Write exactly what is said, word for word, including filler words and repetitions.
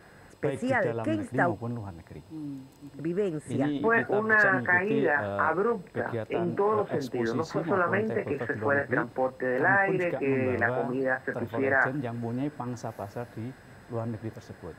especial. ¿Qué instauró? Vivencia. Fue una caída abrupta en todos los sentidos. No fue solamente que se fuera el transporte del aire, que la comida se pusiera